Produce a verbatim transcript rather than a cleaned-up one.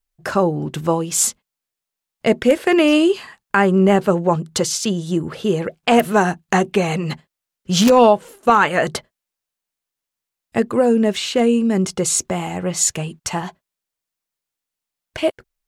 cold voice. "Epiphany, I never want to see you here ever again. You're fired." A groan of shame and despair escaped her. Pip